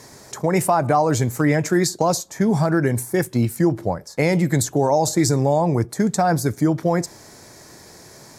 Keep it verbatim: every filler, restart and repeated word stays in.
twenty-five dollars in free entries, plus two hundred fifty fuel points. And you can score all season long with two times the fuel points